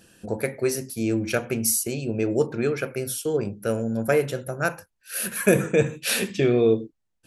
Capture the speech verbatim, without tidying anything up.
Qualquer coisa que eu já pensei, o meu outro eu já pensou, então não vai adiantar nada. Tipo,